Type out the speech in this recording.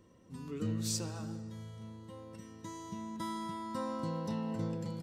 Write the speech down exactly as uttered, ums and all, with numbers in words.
blusa.